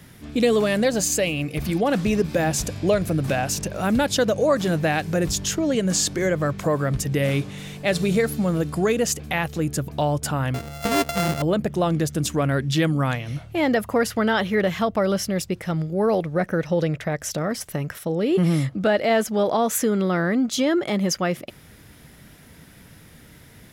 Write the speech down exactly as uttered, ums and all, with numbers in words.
You know, Luann, there's a saying, if you want to be the best, learn from the best. I'm not sure the origin of that, but it's truly in the spirit of our program today, as we hear from one of the greatest athletes of all time, Olympic long-distance runner Jim Ryun. And, of course, we're not here to help our listeners become world record-holding track stars, thankfully. Mm-hmm. But as we'll all soon learn, Jim and his wife